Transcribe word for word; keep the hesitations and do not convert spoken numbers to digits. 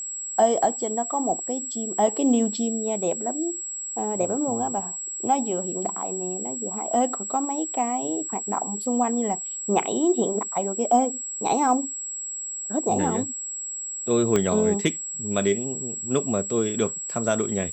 Ê, ở trên đó có một cái gym, ở cái new gym nha, đẹp lắm. À, đẹp lắm luôn á bà. Nó vừa hiện đại nè, nó vừa hay. Ê, còn có mấy cái hoạt động xung quanh như là nhảy hiện đại rồi kia. Ê, nhảy không? Thích nhảy Nhảy á. không? Tôi hồi nhỏ thì Ừ. thích, mà đến lúc mà tôi được tham gia đội nhảy